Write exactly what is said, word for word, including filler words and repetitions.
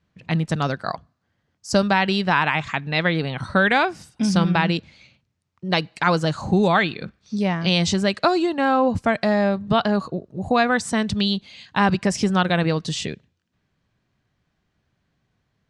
and it's another girl. Somebody that I had never even heard of. Mm-hmm. Somebody like, I was like, who are you? Yeah. And she's like, oh, you know, for, uh, uh, whoever sent me uh, because he's not going to be able to shoot.